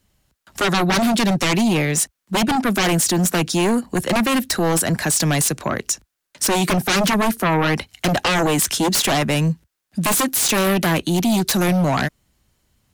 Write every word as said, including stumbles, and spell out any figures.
For over one hundred thirty years, we've been providing students like you with innovative tools and customized support, so you can find your way forward and always keep striving. Visit strayer dot e d u to learn more.